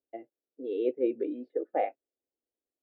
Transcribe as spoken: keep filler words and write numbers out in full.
À, nhẹ thì bị xử phạt.